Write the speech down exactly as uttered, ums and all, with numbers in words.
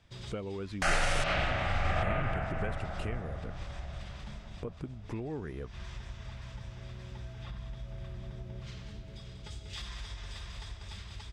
fellow as he was, and took the best of care of it. But the glory of